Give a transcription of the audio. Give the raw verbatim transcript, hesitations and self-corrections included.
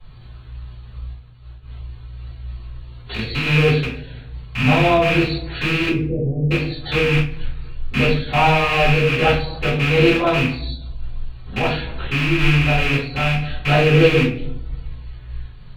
Morris trees of wisdom, that far the dust of many months, washed clean by the sun, by the rain.